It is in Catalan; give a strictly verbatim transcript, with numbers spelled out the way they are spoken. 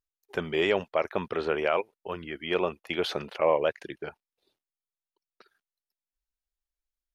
També hi ha un parc empresarial on hi havia l'antiga central elèctrica.